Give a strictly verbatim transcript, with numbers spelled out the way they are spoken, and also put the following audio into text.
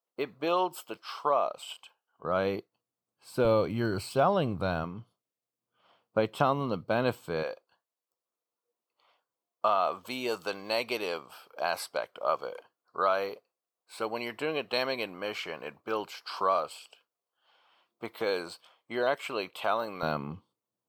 it builds the trust, right? So you're selling them by telling them the benefit uh, via the negative aspect of it, right? So when you're doing a damning admission, it builds trust because you're actually telling them